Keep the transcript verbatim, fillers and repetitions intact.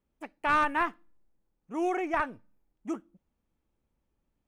จัดการนะรู้หรือยังหยุด